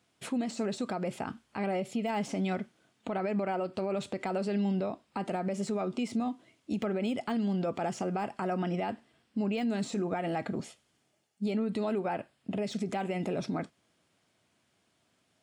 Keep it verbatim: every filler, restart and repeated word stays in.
perfumes sobre su cabeza, agradecida al Señor por haber borrado todos los pecados del mundo a través de su bautismo y por venir al mundo para salvar a la humanidad muriendo en su lugar en la cruz. Y en último lugar, resucitar de entre los muertos.